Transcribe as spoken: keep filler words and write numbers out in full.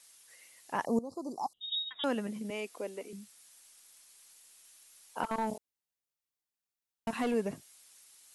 ع- وناخد الأكل ولا من هناك ولا ايه؟ اه، حلو ده.